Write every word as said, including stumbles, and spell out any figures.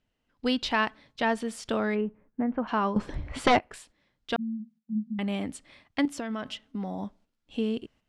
WeChat, Jazz's story, mental health, sex, job, finance, and so much more. Here